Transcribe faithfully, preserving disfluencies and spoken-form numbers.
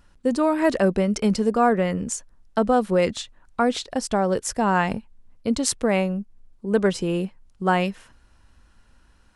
The door had opened into the gardens, above which arched a starlit sky, into spring, liberty, life.